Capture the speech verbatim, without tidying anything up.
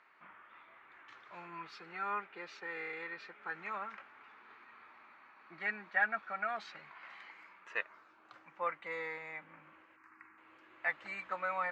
un señor que es, eres español, ya, ya nos conoce. Sí. Porque aquí comemos